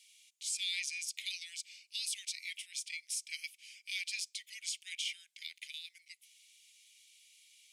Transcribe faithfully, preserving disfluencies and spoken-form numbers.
sizes, colors, all sorts of interesting stuff. Uh, just go to Spreadshirt dot com and look.